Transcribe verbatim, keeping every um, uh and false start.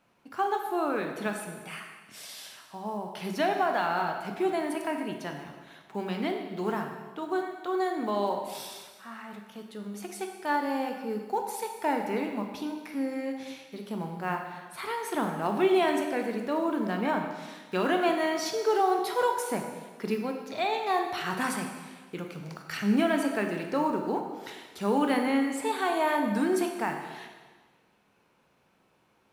컬러풀 들었습니다. 어, 계절마다 대표되는 색깔들이 있잖아요. 봄에는 노랑, 또는, 또는 뭐, 아, 이렇게 좀 색색깔의 그 꽃 색깔들, 뭐, 핑크, 이렇게 뭔가 사랑스러운, 러블리한 색깔들이 떠오른다면, 여름에는 싱그러운 초록색, 그리고 쨍한 바다색, 이렇게 뭔가 강렬한 색깔들이 떠오르고, 겨울에는 새하얀 눈 색깔,